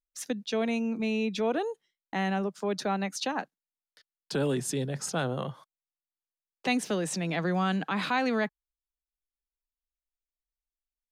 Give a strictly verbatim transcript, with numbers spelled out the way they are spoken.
for joining me, Jordan, and I look forward to our next chat. Totally. See you next time, Emma. Thanks for listening, everyone. I highly recommend